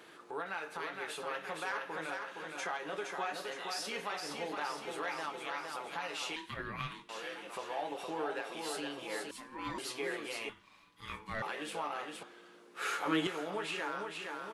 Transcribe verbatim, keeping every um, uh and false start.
We're running out of time here, so when I come back, we're going to try another quest and see if I can hold out, because right now I'm kind of shaking from all the horror that we've seen here. It's a really scary game. I just want to, I just, I'm going to give it one more shot.